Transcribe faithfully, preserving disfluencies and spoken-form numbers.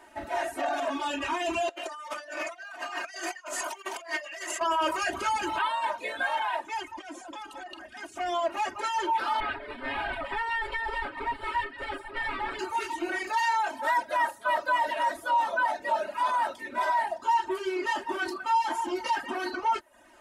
من عرض العصابة الحاكمة تسقط العصابة الحاكمة حان لكم أن تسمعوا المجرمات فتسقط العصابة الحاكمة قبيلة فاسدة